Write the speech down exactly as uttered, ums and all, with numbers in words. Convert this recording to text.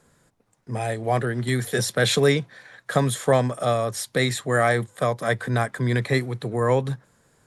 My wandering youth, especially, comes from a space where I felt I could not communicate with the world.